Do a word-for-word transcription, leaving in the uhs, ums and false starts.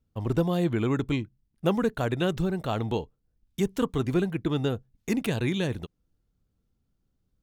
അമൃതമായ വിളവെടുപ്പിൽ നമ്മുടെ കഠിനാധ്വാനം കാണുമ്പോ എത്ര പ്രതിഫലം കിട്ടുമെന്ന് എനിക്കറിയില്ലായിരുന്നു.